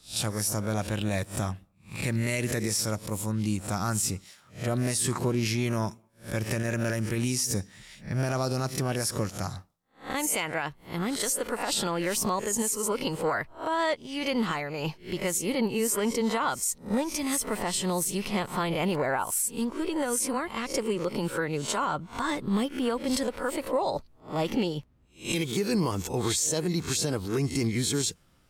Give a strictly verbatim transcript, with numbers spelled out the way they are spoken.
c'ha questa bella perletta che merita di essere approfondita. Anzi, ho già messo il cuoricino per tenermela in playlist e me la vado un attimo a riascoltare. I'm Sandra, and I'm just the professional your small business was looking for. But you didn't hire me, because you didn't use LinkedIn Jobs. LinkedIn has professionals you can't find anywhere else, including those who aren't actively looking for a new job, but might be open to the perfect role, like me. In a given month, over seventy percent of LinkedIn users